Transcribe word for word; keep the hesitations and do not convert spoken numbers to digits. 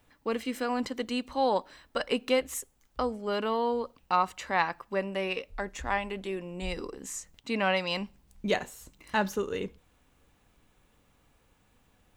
What if you fell into the deep hole? But it gets a little off track when they are trying to do news. Do you know what I mean? Yes, absolutely.